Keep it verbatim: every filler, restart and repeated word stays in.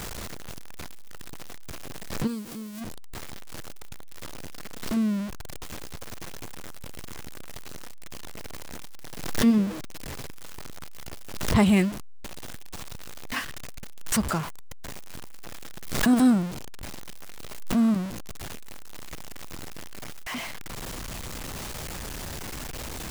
うんうんうんうん大変。そっか。うんうんうん